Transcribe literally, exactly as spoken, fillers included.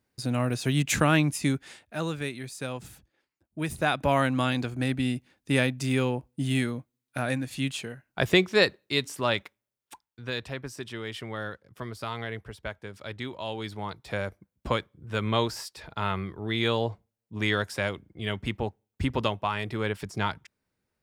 as an artist? Are you trying to elevate yourself with that bar in mind of maybe the ideal you uh, in the future? I think that it's like the type of situation where, from a songwriting perspective, I do always want to put the most um, real lyrics out. You know, people people don't buy into it if it's not